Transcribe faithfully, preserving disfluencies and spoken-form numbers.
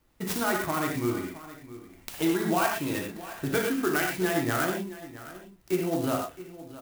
It's an iconic movie. And rewatching it, especially for nineteen ninety-nine, it holds up.